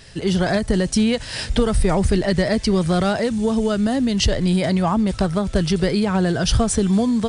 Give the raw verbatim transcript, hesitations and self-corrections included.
الإجراءات التي ترفع في الأداءات والضرائب، وهو ما من شأنه أن يعمق الضغط الجبائي على الأشخاص المنضبطين